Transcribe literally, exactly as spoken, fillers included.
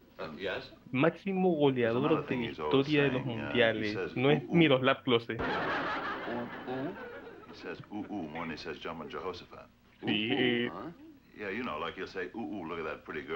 Máximo goleador de la historia de los mundiales. No es Miroslav Klose. Sí.